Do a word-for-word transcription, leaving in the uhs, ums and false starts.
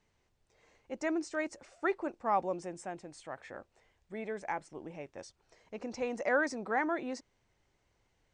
It demonstrates frequent problems in sentence structure. Readers absolutely hate this. It contains errors in grammar, use